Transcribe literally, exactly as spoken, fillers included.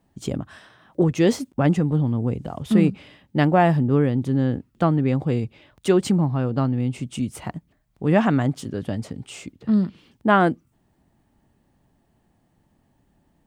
解嘛，我觉得是完全不同的味道，所以难怪很多人真的到那边会揪亲朋好友到那边去聚餐，我觉得还蛮值得专程去的。嗯，那